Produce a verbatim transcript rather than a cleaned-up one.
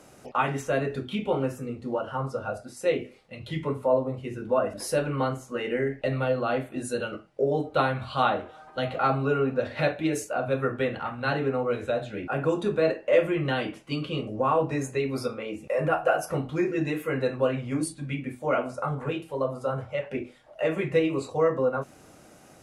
I decided to keep on listening to what Hamza has to say and keep on following his advice. Seven months later, and my life is at an all-time high. Like, I'm literally the happiest I've ever been. I'm not even over-exaggerating. I go to bed every night thinking, wow, this day was amazing. And that, that's completely different than what it used to be before. I was ungrateful, I was unhappy. Every day was horrible, and I